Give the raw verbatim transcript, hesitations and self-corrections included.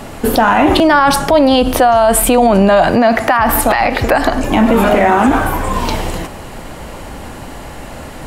Tina është po njëtë si unë në, në këtë aspekt. Jam vegetariane.